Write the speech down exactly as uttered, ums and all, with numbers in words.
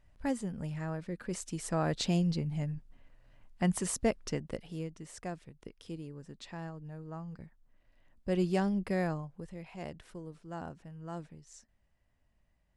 Presently, however, Christie saw a change in him, and suspected that he had discovered that Kitty was a child no longer, but a young girl with her head full of love and lovers.